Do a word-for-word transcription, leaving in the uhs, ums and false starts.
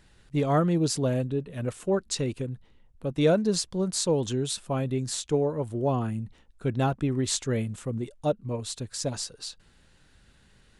The army was landed and a fort taken, but the undisciplined soldiers, finding store of wine, could not be restrained from the utmost excesses.